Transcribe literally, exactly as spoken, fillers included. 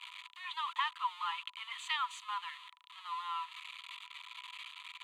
There's no echo like, and it sounds smothered and aloud.